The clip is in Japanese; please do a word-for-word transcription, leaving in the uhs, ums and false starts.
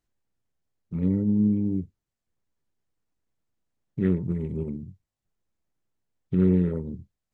うーん。うんうんうん。うん。